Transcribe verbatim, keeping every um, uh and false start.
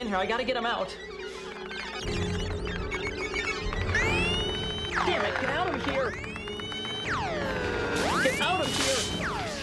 In here, I gotta get him out. Damn it, get out of here! Get out of here!